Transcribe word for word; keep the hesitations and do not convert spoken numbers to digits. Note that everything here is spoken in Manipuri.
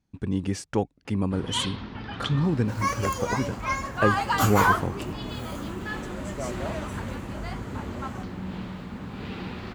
ꯀꯝꯄꯅꯤꯒꯤ ꯁ꯭ꯇꯣꯛꯀꯤ ꯃꯃꯜ ꯑꯁꯤ ꯈꯪꯍꯧꯗꯅ ꯍꯟꯊꯔꯛꯄ ꯑꯗꯨꯗ ꯑꯩ ꯑꯋꯥꯕ ꯐꯥꯎꯈꯤ꯫